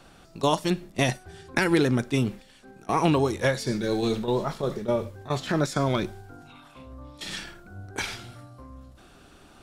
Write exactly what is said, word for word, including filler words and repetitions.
Golfing? Eh, not really my thing. I don't know what accent that was, bro. I fucked it up. I was trying to sound like